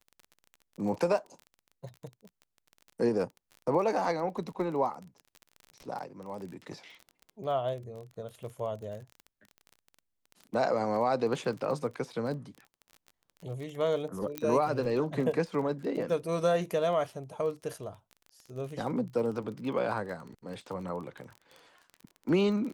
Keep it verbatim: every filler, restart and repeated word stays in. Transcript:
المبتدأ. ايه ده؟ طب اقول لك على حاجه، ممكن تكون الوعد. بس لا عادي، ما الوعد بيتكسر. لا عادي، ممكن اخلف وعد يعني. لا ما وعد يا باشا، انت قصدك كسر مادي. مفيش بقى اللي انت الو- تقول ده اي الوعد لا كلام. يمكن كسره انت ماديا. بتقول ده اي كلام عشان تحاول تخلع، بس ده يا مفيش. عم انت انت بتجيب اي حاجه يا عم. ماشي، طب انا هقول لك انا. مين